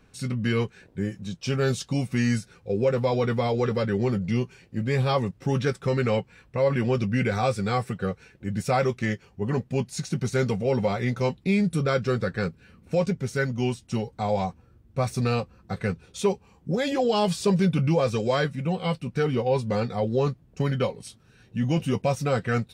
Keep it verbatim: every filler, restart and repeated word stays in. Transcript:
see the bill, the, the children's school fees, or whatever, whatever, whatever they want to do. If they have a project coming up, probably want to build a house in Africa, they decide, okay, we're going to put sixty percent of all of our income into that joint account. forty percent goes to our personal account. So when you have something to do as a wife, you don't have to tell your husband, I want twenty dollars. You go to your personal account,